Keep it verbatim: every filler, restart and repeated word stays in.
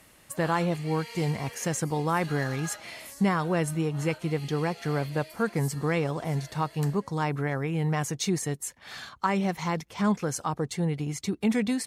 that I have worked in accessible libraries, now as the executive director of the Perkins Braille and Talking Book Library in Massachusetts, I have had countless opportunities to introduce